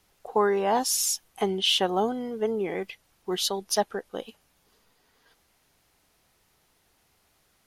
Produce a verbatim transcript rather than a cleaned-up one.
Corriès and Chalone Vineyard were sold separately.